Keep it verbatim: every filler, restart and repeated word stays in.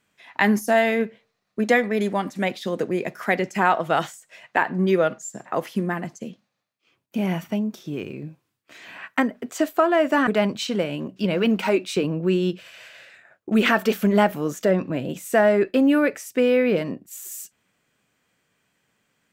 And so we don't really want to make sure that we accredit out of us that nuance of humanity. Yeah, thank you. And to follow that credentialing, you know, in coaching, we we have different levels, don't we? So in your experience,